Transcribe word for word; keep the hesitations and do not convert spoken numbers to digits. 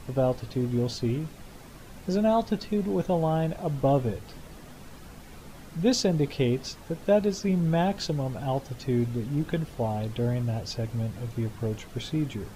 of altitude you'll see is an altitude with a line above it. This indicates that that is the maximum altitude that you can fly during that segment of the approach procedure.